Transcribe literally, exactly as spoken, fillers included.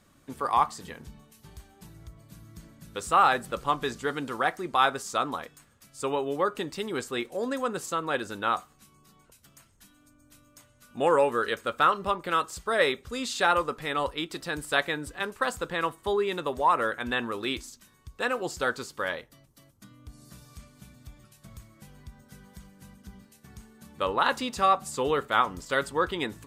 for oxygen. Besides, the pump is driven directly by the sunlight, so it will work continuously only when the sunlight is enough. Moreover, if the fountain pump cannot spray, please shadow the panel eight to ten seconds and press the panel fully into the water and then release. Then it will start to spray. The Latitop solar fountain starts working in